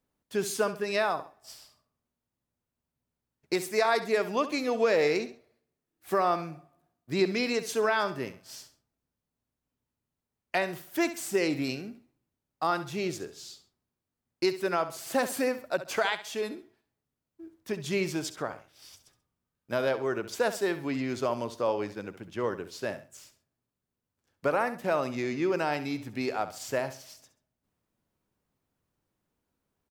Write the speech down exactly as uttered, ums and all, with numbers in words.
to something else. It's the idea of looking away from the immediate surroundings and fixating on Jesus. It's an obsessive attraction to Jesus Christ. Now, that word obsessive we use almost always in a pejorative sense. But I'm telling you, you and I need to be obsessed